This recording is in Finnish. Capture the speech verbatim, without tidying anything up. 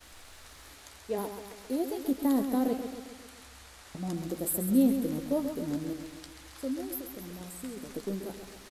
Ja jotenkin tämä tarina, mä oon tässä miettinyt ja pohtinut, niin se on muistuttanut mua siitä, että kuinka